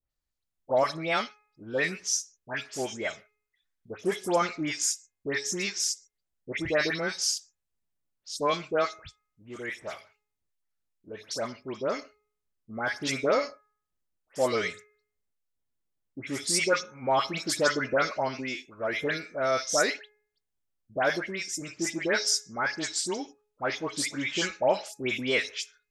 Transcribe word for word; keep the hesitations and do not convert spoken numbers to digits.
cornea, lens, and fovea. The fifth one is testes, epididymis, sperm duct, urethra. Let's come to the matching the following. If you see the markings which have been done on the right hand uh, side, diabetes insipidus matches to hyposecretion of A D H.